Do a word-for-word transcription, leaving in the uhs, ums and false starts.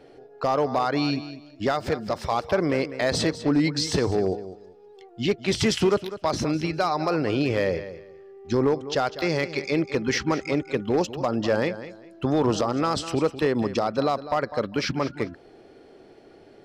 कारोबारी या फिर दफातर में ऐसे कुलीग्स से हो। ये किसी सूरत पसंदीदा अमल नहीं है। जो लोग चाहते हैं कि इनके दुश्मन इनके दोस्त बन जाएं, तो वो रोजाना सूरत मुजादला पढ़कर दुश्मन के